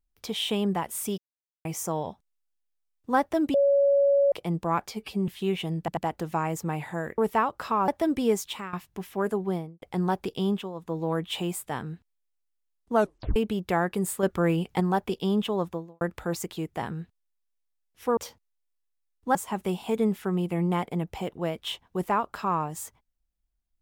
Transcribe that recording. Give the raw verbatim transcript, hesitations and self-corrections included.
to shame that seek my soul. Let them be and brought to confusion that, that devise my hurt. Without cause, let them be as chaff before the wind, and let the angel of the Lord chase them. Let they be dark and slippery, and let the angel of the Lord persecute them. For lest have they hidden for me their net in a pit which, without cause,